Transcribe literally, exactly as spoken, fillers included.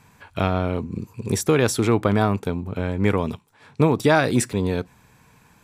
История с уже упомянутым Мироном. Ну вот я искренне